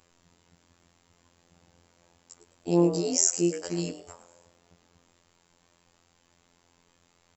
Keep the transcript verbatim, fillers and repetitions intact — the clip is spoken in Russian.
индийский клип